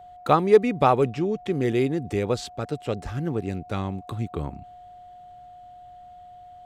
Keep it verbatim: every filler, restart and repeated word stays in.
کامیٲبی باوجوٗد تہِ میٛلیے نہٕ دیوس پتہٕ ژۄدہَن ؤرۍیَن تام کٕہٕنۍ کٲم۔